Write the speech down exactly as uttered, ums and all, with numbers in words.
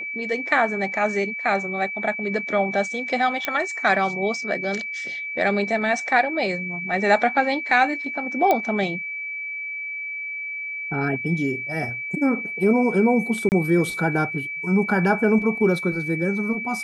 comida em casa, né? Caseira em casa, não vai comprar comida pronta assim, porque realmente é mais caro. Almoço vegano geralmente é mais caro mesmo. Mas aí dá pra fazer em casa e fica muito bom também. Ah, entendi. É, eu não, eu não costumo ver os cardápios. No cardápio eu não procuro as coisas veganas, eu vou